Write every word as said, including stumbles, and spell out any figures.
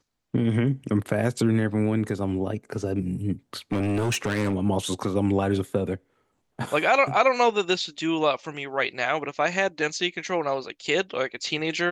hmm I'm faster than everyone because I'm light because I'm, I'm no strain on my muscles because I'm light as a feather. Like I don't I don't know that this would do a lot for me right now, but if I had density control when I was a kid, like a teenager,